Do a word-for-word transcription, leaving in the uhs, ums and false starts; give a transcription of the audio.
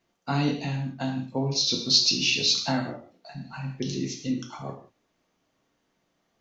I am an old superstitious Arab, and I believe in our